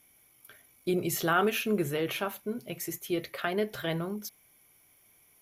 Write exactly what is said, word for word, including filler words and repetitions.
In islamischen Gesellschaften existiert keine Trennung